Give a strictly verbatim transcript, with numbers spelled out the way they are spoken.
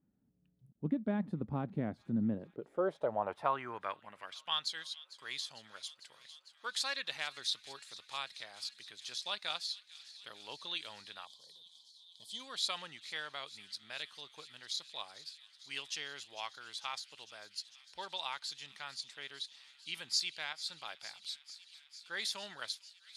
We'll get back to the podcast in a minute, but first I want to tell you about one of our sponsors, Grace Home Respiratory. We're excited to have their support for the podcast because just like us, they're locally owned and operated. If you or someone you care about needs medical equipment or supplies, wheelchairs, walkers, hospital beds, portable oxygen concentrators, even C PAPs and BiPAPs, Grace Home Res-